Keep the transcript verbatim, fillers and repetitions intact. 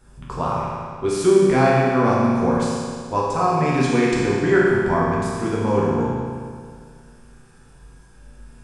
Clyde was soon guiding her on the course, while Tom made his way to the rear compartments through the motorroom.